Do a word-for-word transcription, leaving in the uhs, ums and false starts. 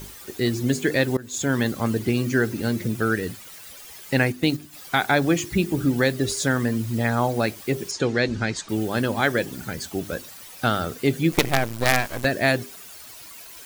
is Mister Edwards' sermon on the danger of the unconverted. And I think, I, I wish people who read this sermon now, like if it's still read in high school, I know I read it in high school, but uh, if you could have that, that adds